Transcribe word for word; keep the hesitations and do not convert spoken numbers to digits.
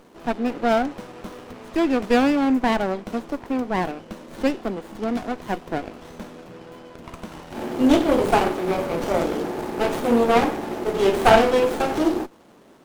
Technique was, steal your very own battery, crystal clear battery, straight from the Steel Network headquarters. Nico decided to risk utility. Next thing you know, with the excitedly expecting,